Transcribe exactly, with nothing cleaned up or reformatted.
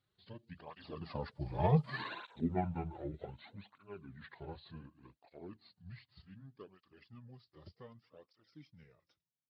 Die Gartenseite Schauspura, wo man dann auch als Fußgänger, der die Straße äh, kreuzt, nicht zwingend damit rechnen muss, dass da ein Pferd sich nähert.